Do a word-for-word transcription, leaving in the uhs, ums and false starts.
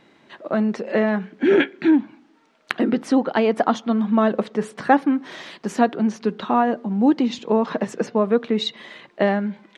Und äh, in Bezug jetzt erst noch mal auf das Treffen, das hat uns total ermutigt auch. Es, es war wirklich ähm,